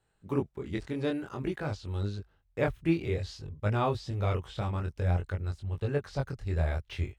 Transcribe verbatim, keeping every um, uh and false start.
Group یِتھ کٔنۍ زَن امریکہَس منٛز ایف ڈی اے یَس بناو سِنگارُک سامانہٕ تیار کرنس مُتعلِق سخٕت ہدایت چھِ۔